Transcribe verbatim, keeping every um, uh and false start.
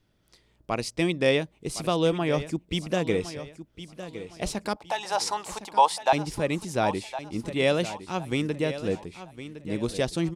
Para se ter uma ideia, esse valor é maior que o P I B da Grécia. Essa capitalização do futebol se dá em diferentes áreas, entre elas a venda de atletas, negociações